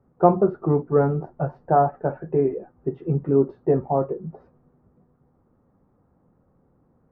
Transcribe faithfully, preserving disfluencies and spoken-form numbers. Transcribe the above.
Compass Group runs a staff cafeteria, which includes Tim Hortons.